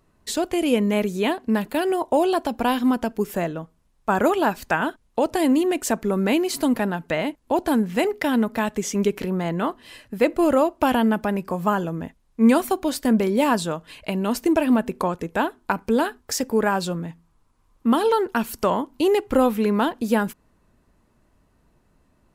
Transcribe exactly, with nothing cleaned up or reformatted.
περισσότερη ενέργεια να κάνω όλα τα πράγματα που θέλω. Παρόλα αυτά, όταν είμαι εξαπλωμένη στον καναπέ, όταν δεν κάνω κάτι συγκεκριμένο, δεν μπορώ παρά να πανικοβάλλομαι. Νιώθω πως τεμπελιάζω, ενώ στην πραγματικότητα απλά ξεκουράζομαι. Μάλλον αυτό είναι πρόβλημα για ανθρώπους